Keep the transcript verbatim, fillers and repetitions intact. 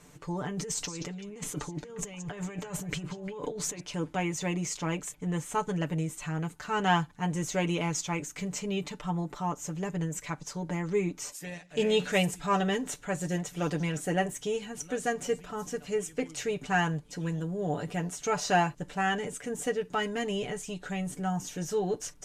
and destroyed a municipal building. Over a dozen people were also killed by Israeli strikes in the southern Lebanese town of Kana, and Israeli airstrikes continue to pummel parts of Lebanon's capital, Beirut. In Ukraine's parliament, President Volodymyr Zelensky has presented part of his victory plan to win the war against Russia. The plan is considered by many as Ukraine's last resort